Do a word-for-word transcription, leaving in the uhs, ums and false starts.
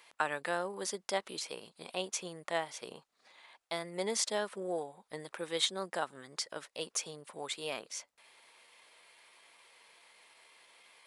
Arago was a deputy in eighteen thirty and Minister of War in the Provisional Government of eighteen forty-eight.